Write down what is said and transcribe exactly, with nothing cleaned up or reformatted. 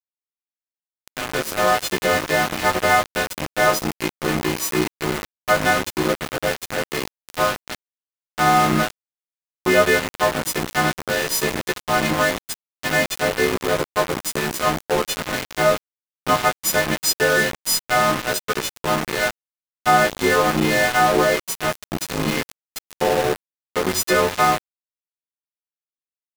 This will actually go down to have about thirteen thousand people in D C who are known to look at X heavy. But um, we are the only province in Canada that is seeing a declining rate in H I V. The other provinces, unfortunately, have not had the same experience um, as British Columbia. Uh, year on year, our rates have continued to fall, but we still have